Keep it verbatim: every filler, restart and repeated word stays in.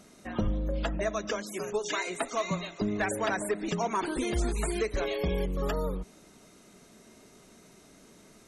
Never judge a book by its cover. That's what I say, be all my pin to this liquor.